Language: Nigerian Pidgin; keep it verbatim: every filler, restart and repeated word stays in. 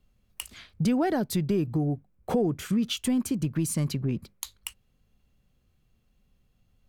The weather today go cold reach twenty degrees centigrade.